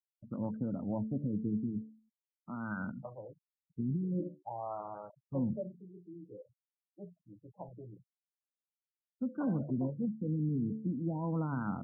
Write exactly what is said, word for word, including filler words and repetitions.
是 OK 的，我是可以接受啊。OK， 比如啊，嗯，跟第一第一个，不只是看电影，这个我觉得是真的没有必要啦。